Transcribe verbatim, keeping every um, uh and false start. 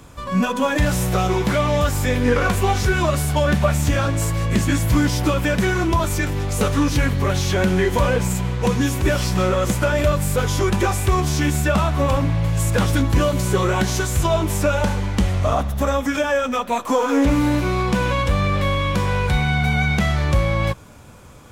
На дворе старуха осень разложила свой пасьянс из листвы, что ветер носит, закружив прощальный вальс. Он неспешно расстается, чуть коснувшийся окон, с каждым днем все раньше солнце, отправляя на покой.